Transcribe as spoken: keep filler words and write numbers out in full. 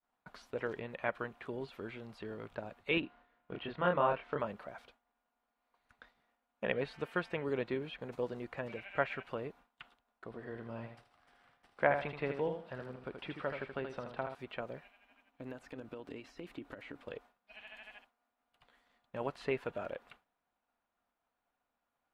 that are in Aberrant Tools version zero point eight, which is my mod for Minecraft. Anyway, so the first thing we're going to do is we're going to build a new kind of pressure plate. Go over here to my crafting table, and I'm going to put two pressure plates on top of each other, and that's going to build a safety pressure plate. Now, what's safe about it?